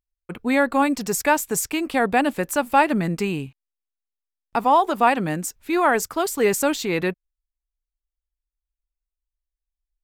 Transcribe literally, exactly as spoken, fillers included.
we are going to discuss the skincare benefits of vitamin D. Of all the vitamins, few are as closely associated